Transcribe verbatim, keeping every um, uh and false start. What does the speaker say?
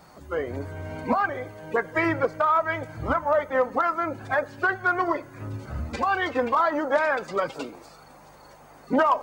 Things. Money can feed the starving, liberate the imprisoned, and strengthen the weak. Money can buy you dance lessons. No.